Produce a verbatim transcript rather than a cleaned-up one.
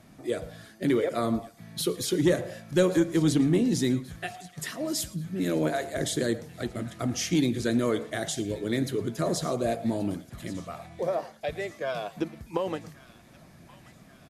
Yeah. Anyway, um, so so yeah, though it, it was amazing. Tell us, you know, I, actually, I, I I'm cheating because I know actually what went into it, but tell us how that moment came about. Well, I think uh, the moment